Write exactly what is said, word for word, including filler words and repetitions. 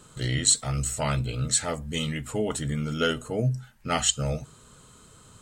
These and findings have been reported in the local, national